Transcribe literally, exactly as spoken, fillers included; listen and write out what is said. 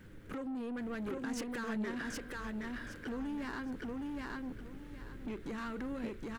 พรุ่งนี้มันวันหยุดราชการนะราชการนะรู้หรือยังรู้หรือยังหยุดยาวด้วย